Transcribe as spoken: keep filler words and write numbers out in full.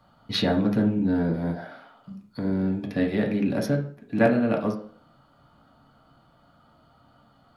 ماشي عامة. آه، آه، بتهيألي الأسد، لا لا لا لا قصدي